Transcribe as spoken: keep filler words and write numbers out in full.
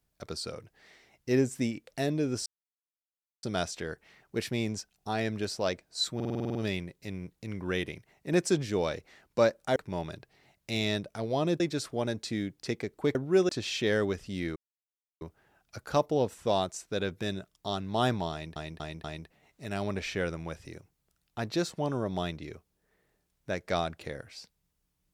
episode. It is the end of the semester, which means I am just like swimming in, in grading. And it's a joy, but I moment. And I wanted, I just wanted to take a quick, really to share with you a couple of thoughts that have been on my mind, mind, mind, mind, and I want to share them with you. I just want to remind you that God cares.